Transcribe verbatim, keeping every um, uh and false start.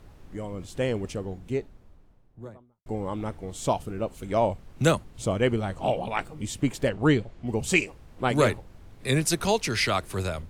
y'all understand what y'all gonna get. Right. I'm not gonna, I'm not gonna soften it up for y'all. No. So they be like, oh, I like him. He speaks that real. I'm gonna go see him. Like, right. You know. And it's a culture shock for them.